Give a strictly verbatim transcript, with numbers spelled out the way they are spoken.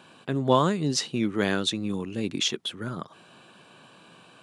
And why is he rousing your ladyship's wrath?